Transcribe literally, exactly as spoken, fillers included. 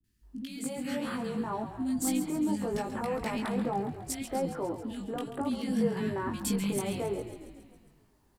गेजेर हायेनाव मोनसे मख'जाथाव दाथाय दं जायखौ लकटक बिलो होनना मिथिनाय जायो।